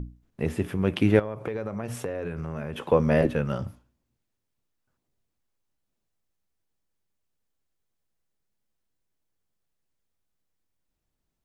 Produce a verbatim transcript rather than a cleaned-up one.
Esse filme aqui já é uma pegada mais séria, não é de comédia, não.